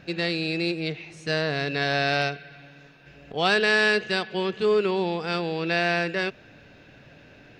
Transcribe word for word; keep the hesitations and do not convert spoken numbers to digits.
إحسانا ولا تقتلوا أولادكم